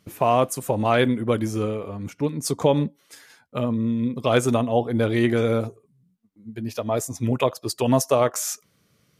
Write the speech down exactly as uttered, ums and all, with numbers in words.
Gefahr zu vermeiden, über diese ähm, Stunden zu kommen. Ähm, reise dann auch in der Regel, bin ich da meistens montags bis donnerstags